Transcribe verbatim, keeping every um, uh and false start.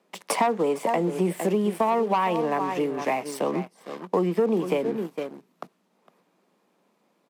tywydd yn ddifrifol wael am ryw reswm, wyddwn i ddim.